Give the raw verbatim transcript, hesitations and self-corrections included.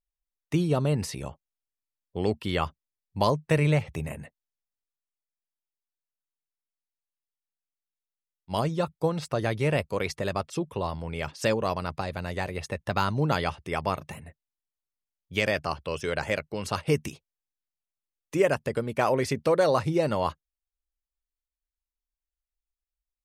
Tiia Mensio. Lukija Valtteri Lehtinen. Maija, Konsta ja Jere koristelevat suklaamunia seuraavana päivänä järjestettävää munajahtia varten. Jere tahtoo syödä herkkunsa heti. Tiedättekö, mikä olisi todella hienoa?